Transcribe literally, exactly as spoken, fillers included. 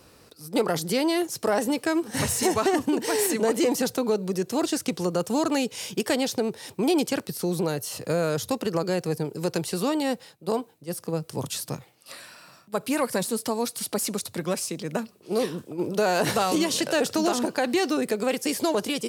С днем рождения, с праздником. Спасибо. Спасибо. Надеемся, что год будет творческий, плодотворный. И, конечно, мне не терпится узнать, что предлагает в этом, в этом сезоне Дом детского творчества. Во-первых, начну с того, что спасибо, что пригласили, да? Ну, да. да. Я считаю, что ложка да. к обеду, и, как говорится, и снова третий.